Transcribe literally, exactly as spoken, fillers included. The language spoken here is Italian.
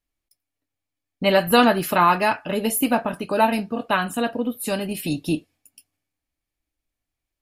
Nella zona di Fraga rivestiva particolare importanza la produzione di fichi.